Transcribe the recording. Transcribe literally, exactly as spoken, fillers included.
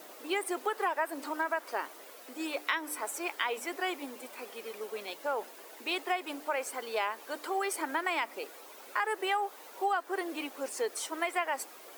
बियो जोबोद रागा जोंथावना बाथ्रा दि आं सासे आइजो ड्राइभिं दिथागिरि लुबैनायखौ बे ड्राइभिं फरायसालिया गोथौवै सानना नायाखै आरो बेयाव हौवा फोरोंगिरिफोरसो थिसननाय जागासिनो।